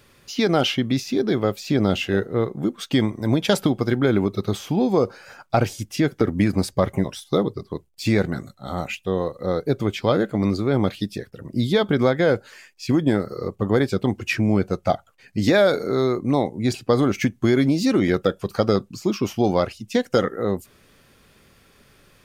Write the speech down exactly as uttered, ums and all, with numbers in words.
Все наши беседы, во все наши выпуски мы часто употребляли вот это слово «архитектор бизнес-партнерства», да, вот этот вот термин, что этого человека мы называем архитектором. И я предлагаю сегодня поговорить о том, почему это так. Я, ну, если позволишь, чуть поиронизирую, я так вот, когда слышу слово «архитектор»,